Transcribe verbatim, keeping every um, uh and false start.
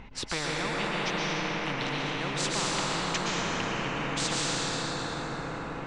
Spare no energy and leave no spot between you and your server.